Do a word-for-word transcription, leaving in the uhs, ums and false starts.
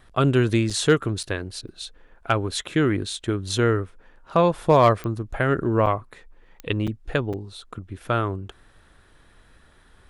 Under these circumstances, I was curious to observe how far from the parent rock any pebbles could be found.